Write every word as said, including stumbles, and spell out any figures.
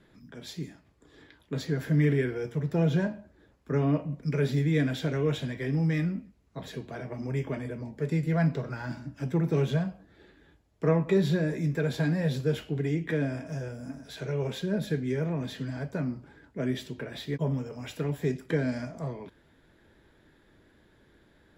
Garcia. La seva família era de Tortosa, però residien a Saragossa en aquell moment. El seu pare va morir quan era molt petit i van tornar a Tortosa. Però el que és interessant és descobrir que Saragossa s'havia relacionat amb l'aristocràcia, com ho demostra el fet que el